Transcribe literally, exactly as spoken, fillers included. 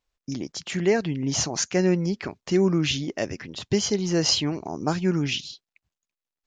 Il est titulaire d'une licence canonique en théologie avec une spécialisation en mariologie.